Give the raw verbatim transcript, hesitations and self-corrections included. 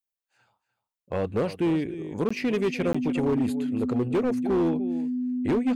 Однажды вручили вечером путевой лист на командировку и уехали.